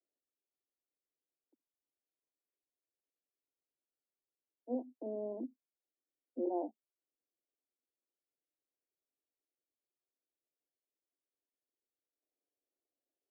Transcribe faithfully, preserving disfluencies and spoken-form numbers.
Mm-mm. No.